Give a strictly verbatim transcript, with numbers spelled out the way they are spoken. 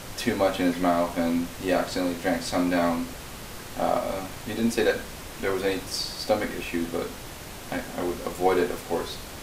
too much in his mouth, and he accidentally drank some down. Uh, he didn't say that there was any stomach issues, but I, I would avoid it, of course.